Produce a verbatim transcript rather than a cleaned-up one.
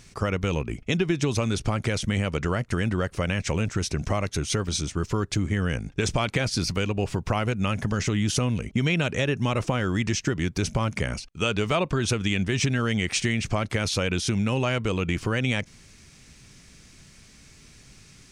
credibility. Individuals on this podcast may have a direct or indirect financial interest in products or services referred to herein. This podcast is available for private, non-commercial use only. You may not edit, modify, or redistribute this podcast. The developers of the Envisioneering Exchange podcast site assume no liability for any act.